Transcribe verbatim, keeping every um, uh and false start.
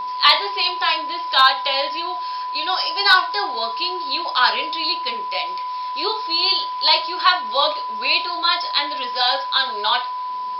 At the same time, this card tells you, you know, even after working, you aren't really content. You feel like you have worked way too much and the results are not